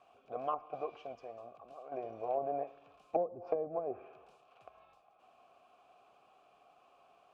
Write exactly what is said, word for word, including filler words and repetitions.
The mass production thing, I'm, I'm not really involved in it. But the same way,